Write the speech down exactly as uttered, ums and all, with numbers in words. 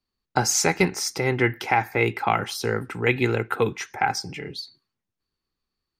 A second standard Cafe car served regular coach passengers.